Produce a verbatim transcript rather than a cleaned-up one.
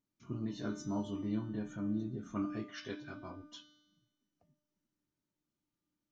Ursprünglich als Mausoleum der Familie von Eickstedt erbaut.